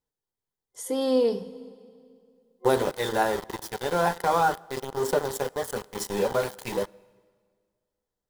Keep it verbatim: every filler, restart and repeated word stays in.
Sí, Bueno, en la del prisionero de Azkaban, ellos usan ese método que se llama el Kill.